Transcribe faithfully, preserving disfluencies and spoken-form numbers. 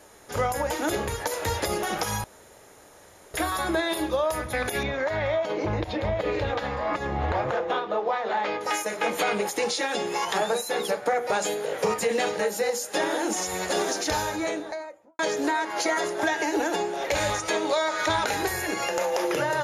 growing. Come and go to the rage. Walk upon the wildlife, second from extinction. Have a sense of purpose, putting up resistance. Destroying Earth was not just plan. It's the work of men.